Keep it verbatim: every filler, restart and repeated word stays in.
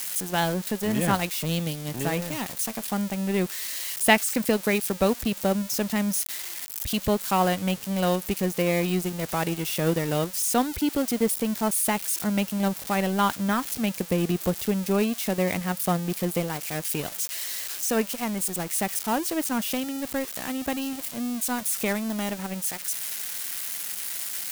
as well, because it's yeah. not like shaming. It's yeah. like, yeah, it's like a fun thing to do. Sex can feel great for both people. Sometimes people call it making love because they're using their body to show their love. Some people do this thing called sex or making love quite a lot, not to make a baby, but to enjoy each other and have fun because they like how it feels. So again, this is like sex positive. It's not shaming the per- anybody, and it's not scaring them out of having sex.